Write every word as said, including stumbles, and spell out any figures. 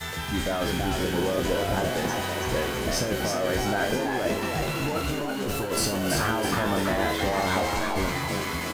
few thousand people in the world that have had this. They're so far away from that. Like, thoughts on how common they actually are, how